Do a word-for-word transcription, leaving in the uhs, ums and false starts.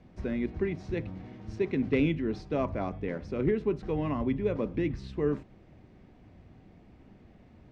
thing. It's pretty sick, sick and dangerous stuff out there. So here's what's going on. We do have a big swerve